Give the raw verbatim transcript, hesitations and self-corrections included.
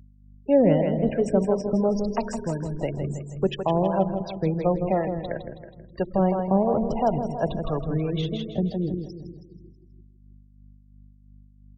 Herein it resembles the most excellent things, which all have its rainbow character, defying all attempts at appropriation and use.